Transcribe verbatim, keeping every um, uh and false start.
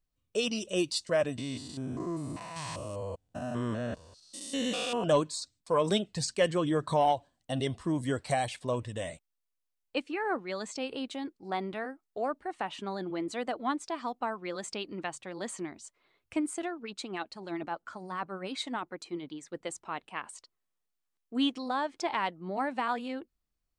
eighty-eight strategies. Notes for a link to schedule your call and improve your cash flow today. If you're a real estate agent, lender, or professional in Windsor that wants to help our real estate investor listeners, consider reaching out to learn about collaboration opportunities with this podcast. We'd love to add more value